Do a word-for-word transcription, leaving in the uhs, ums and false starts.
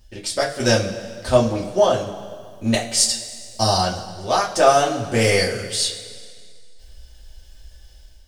You'd expect for them come week one next on Locked On Bears.